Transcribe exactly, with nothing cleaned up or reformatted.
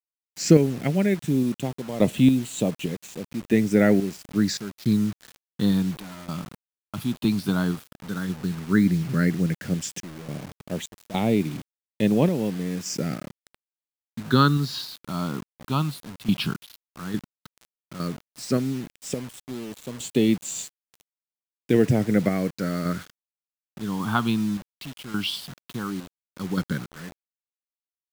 So I wanted to talk about a few subjects, a few things that I was researching, and uh, a few things that I've that I've been reading, right, when it comes to uh, our society. And one of them is uh, guns, uh, guns and teachers, right? Uh, some some schools, some states, they were talking about uh, you know having teachers carry a weapon, right?